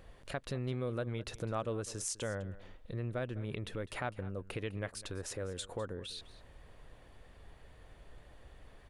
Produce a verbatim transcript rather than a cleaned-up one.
Captain Nemo led me to the Nautilus's stern and invited me into a cabin located next to the sailors' quarters.